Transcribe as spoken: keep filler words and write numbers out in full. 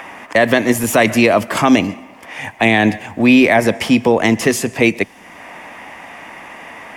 Advent is this idea of coming, and we as a people anticipate the